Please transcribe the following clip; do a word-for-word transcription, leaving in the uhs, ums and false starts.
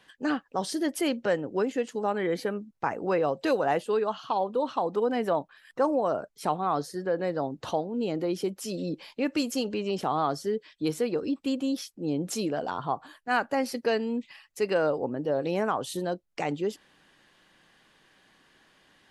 那老师的这本文学厨房的人生百味哦，对我来说有好多好多那种跟我小黄老师的那种童年的一些记忆，因为毕竟毕竟小黄老师也是有一滴滴年纪了啦哈。那但是跟这个我们的林妍老师呢，感觉